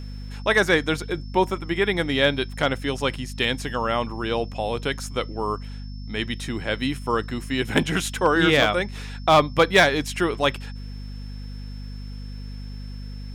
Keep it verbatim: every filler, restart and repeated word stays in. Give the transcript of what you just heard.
Like I say, there's both at the beginning and the end, it kind of feels like he's dancing around real politics that were maybe too heavy for a goofy adventure story or yeah. something. Um, but yeah, it's true. Like,